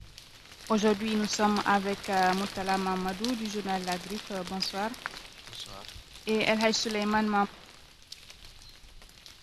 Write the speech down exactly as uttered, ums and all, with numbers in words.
Aujourd'hui, nous sommes avec euh, Murtala Mamadou du journal La Griffe. Euh, bonsoir. Bonsoir. Et El Hadj Souleymane Mam